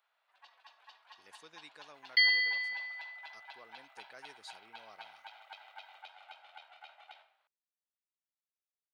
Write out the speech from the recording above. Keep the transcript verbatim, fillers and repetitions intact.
Le fue dedicada una calle de Barcelona, actualmente calle de Sabino Arana.